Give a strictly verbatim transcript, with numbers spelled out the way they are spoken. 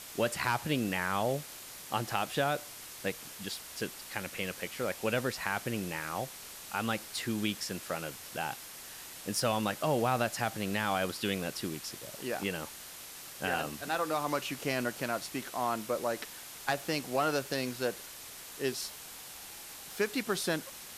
what's happening now on Top Shot, like just to kind of paint a picture, like whatever's happening now, I'm like two weeks in front of that. And so I'm like, oh, wow, that's happening now. I was doing that two weeks ago. Yeah. You know? Yeah. Um, and I don't know how much you can or cannot speak on, but like, I think one of the things that is fifty percent